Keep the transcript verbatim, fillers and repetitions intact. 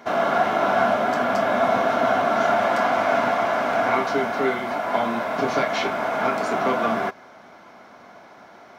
How to improve on perfection. That was the problem.